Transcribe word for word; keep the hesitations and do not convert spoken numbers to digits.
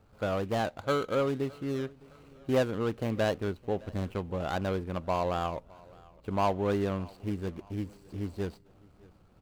So he got hurt early this year. He hasn't really came back to his full potential, but I know he's going to ball out. Jamal Williams, he's a he's he's just